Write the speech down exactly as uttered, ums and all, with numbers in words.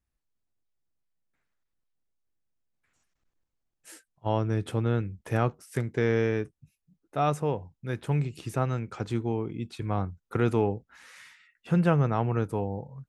아, 네, 저는 대학생 때 따서, 네, 전기 기사는 가지고 있지만, 그래도 현장은 아무래도